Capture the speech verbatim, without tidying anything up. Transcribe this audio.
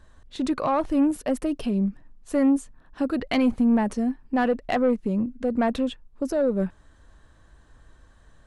She took all things as they came, since how could anything matter now that everything that mattered was over?